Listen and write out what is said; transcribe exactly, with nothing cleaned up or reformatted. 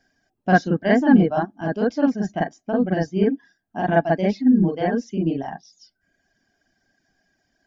Per sorpresa meva, a tots els estats del Brasil es repeteixen models similars.